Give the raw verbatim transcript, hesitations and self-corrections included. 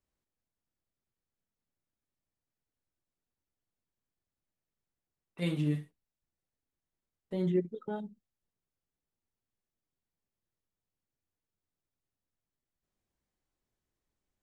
Entendi. Entendi.